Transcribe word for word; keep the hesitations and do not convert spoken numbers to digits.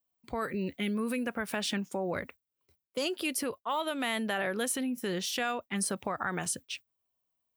important in moving the profession forward. Thank you to all the men that are listening to this show and support our message.